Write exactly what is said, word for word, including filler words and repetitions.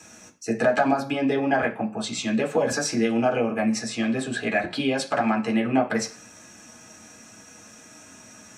Se trata más bien de una recomposición de fuerzas y de una reorganización de sus jerarquías para mantener una presencia